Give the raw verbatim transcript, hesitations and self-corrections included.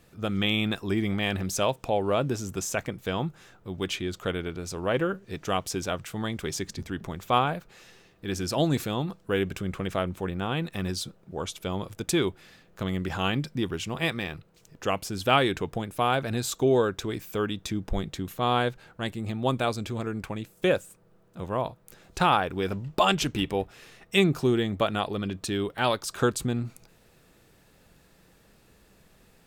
the main leading man himself, Paul Rudd. This is the second film of which he is credited as a writer. It drops his average film rating to a sixty-three point five. It is his only film, rated between twenty-five and forty-nine, and his worst film of the two, coming in behind the original Ant-Man. It drops his value to a point five and his score to a thirty-two point two five, ranking him one thousand two hundred twenty-fifth overall, tied with a bunch of people, including, but not limited to, Alex Kurtzman,